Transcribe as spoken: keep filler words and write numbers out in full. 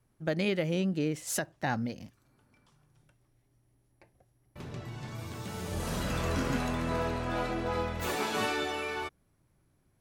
बने रहेंगे सत्ता में।